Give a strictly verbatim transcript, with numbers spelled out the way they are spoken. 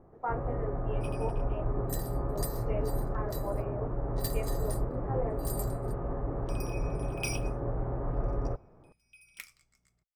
parte del tiempo en el arboreo, que es lo que nunca le alimenta.